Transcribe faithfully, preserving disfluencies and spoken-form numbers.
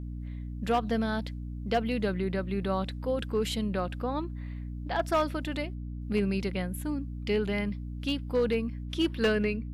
Drop them at w w w dot code quotient dot com. That's all for today. We'll meet again soon. Till then, keep coding, keep learning.